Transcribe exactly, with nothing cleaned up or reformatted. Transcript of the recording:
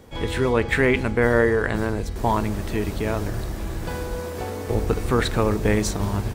It's really creating a barrier and then it's bonding the two together. We'll put the first coat of base on.